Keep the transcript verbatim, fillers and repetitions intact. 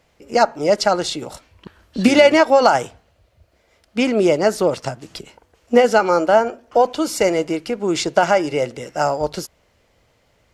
Yapmaya çalışıyor. Bilene kolay. Bilmeyene zor tabii ki. Ne zamandan? otuz senedir ki bu işi daha ileride. Daha otuz